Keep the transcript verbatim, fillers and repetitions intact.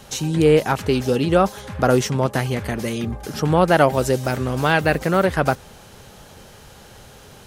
چی هفته جاری را برای شما تهیه کرده ایم. شما در آغاز برنامه در کنار خبر